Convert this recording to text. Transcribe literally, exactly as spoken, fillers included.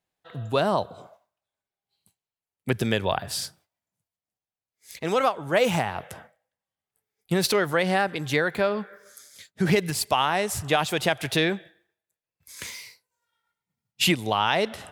well with the midwives. And what about Rahab? You know the story of Rahab in Jericho, who hid the spies, Joshua chapter two? She lied